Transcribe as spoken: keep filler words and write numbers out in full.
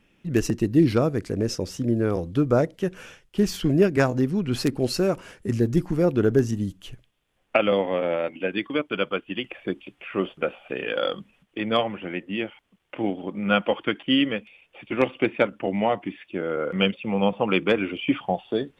Ben, c'était déjà avec la messe en si mineur de Bach. Quel souvenir gardez-vous de ces concerts et de la découverte de la basilique ? Alors, euh, la découverte de la basilique, c'est quelque chose d'assez euh, énorme, je vais dire, pour n'importe qui, mais c'est toujours spécial pour moi, puisque même si mon ensemble est belge, je suis français.